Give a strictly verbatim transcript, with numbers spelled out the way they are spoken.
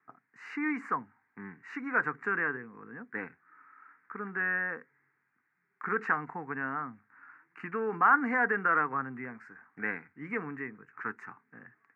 시의성, 음. 시기가 적절해야 되는 거거든요. 네. 그런데 그렇지 않고 그냥 기도만 해야 된다라고 하는 뉘앙스. 네. 이게 문제인 거죠. 그렇죠. 네.